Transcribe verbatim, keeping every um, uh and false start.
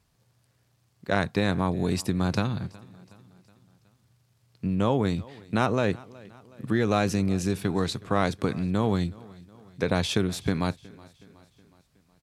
God damn, I wasted my time. Knowing, not like realizing as if it were a surprise, but knowing that I should have spent my